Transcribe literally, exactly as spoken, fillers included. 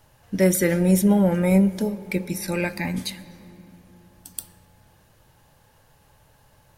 Desde el mismo momento que pisó la cancha.